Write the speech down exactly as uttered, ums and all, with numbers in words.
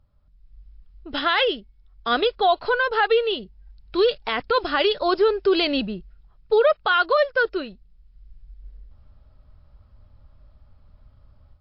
ভাই, আমি কখনো ভাবিনি তুই এত ভারী ওজন তুলে নিবি। পুরো পাগল তো তুই!